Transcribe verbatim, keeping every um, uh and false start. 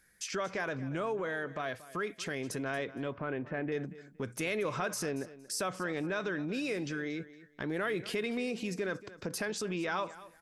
struck out of nowhere by a freight train tonight, no pun intended, with Daniel Hudson suffering another knee injury. I mean, are you kidding me? He's going to potentially be out